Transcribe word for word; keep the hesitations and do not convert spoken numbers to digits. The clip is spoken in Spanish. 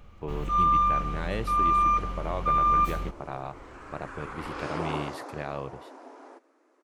por invitarme a esto y estoy preparado a ganarme el viaje para, para poder visitar a mis creadores.